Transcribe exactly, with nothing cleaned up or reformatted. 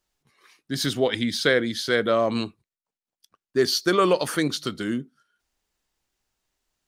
This is what he said. He said, um, there's still a lot of things to do.